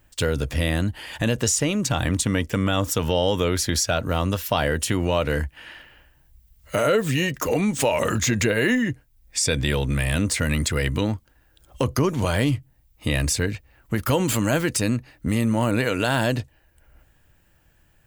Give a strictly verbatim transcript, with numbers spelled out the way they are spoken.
Stir the pan, and at the same time to make the mouths of all those who sat round the fire to water. "Have ye come far today?" said the old man, turning to Abel. "A good way," he answered. "We've come from Everton, me and my little lad."